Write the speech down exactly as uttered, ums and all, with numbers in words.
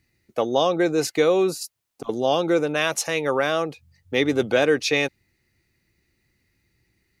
The longer this goes, the longer the gnats hang around, maybe the better chance